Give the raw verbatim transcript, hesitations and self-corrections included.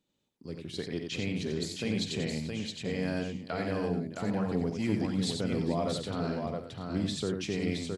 like you're saying, it changes, things change, things change. And I know from working with you that you spend a lot of time researching,